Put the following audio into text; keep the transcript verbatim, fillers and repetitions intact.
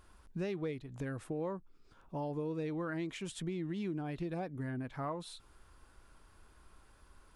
They waited, therefore, although they were anxious to be reunited at Granite House.